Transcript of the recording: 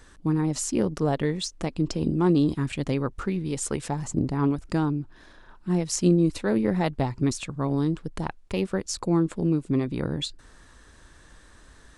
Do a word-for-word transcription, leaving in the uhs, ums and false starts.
When I have sealed letters that contain money after they were previously fastened down with gum, I have seen you throw your head back, Mister Roland, with that favorite scornful movement of yours.